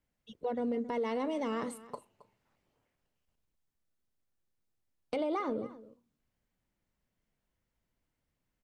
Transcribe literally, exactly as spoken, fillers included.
Y cuando me empalaga me da asco. El helado.